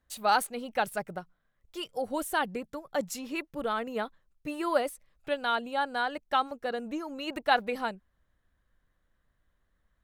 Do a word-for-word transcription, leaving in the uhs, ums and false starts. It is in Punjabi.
ਵਿਸ਼ਵਾਸ ਨਹੀਂ ਕਰ ਸਕਦਾ ਕੀ ਉਹ ਸਾਡੇ ਤੋਂ ਅਜਿਹੇ ਪੁਰਾਣੀਆਂ ਪੀ ਓ ਐੱਸ ਪ੍ਰਣਾਲੀਆਂ ਨਾਲ ਕੰਮ ਕਰਨ ਦੀ ਉਮੀਦ ਕਰਦੇ ਹਨ।